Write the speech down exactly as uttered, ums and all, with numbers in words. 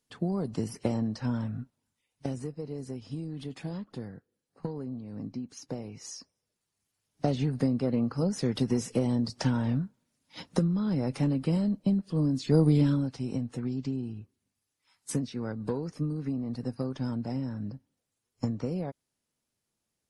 toward this end time, as if it is a huge attractor pulling you in deep space. As you've been getting closer to this end time, the Maya can again influence your reality in three D, since you are both moving into the photon band, and they are